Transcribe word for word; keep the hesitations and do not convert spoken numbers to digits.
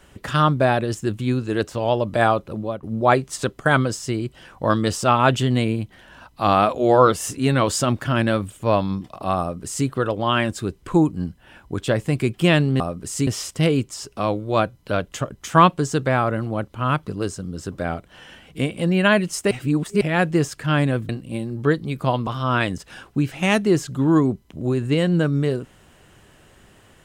Combat is the view that it's all about what white supremacy or misogyny uh, or, you know, some kind of um, uh, secret alliance with Putin, which I think, again, uh, states uh, what uh, tr- Trump is about and what populism is about. In, in the United States, if you had this kind of, in, in Britain you call them behinds, we've had this group within the myth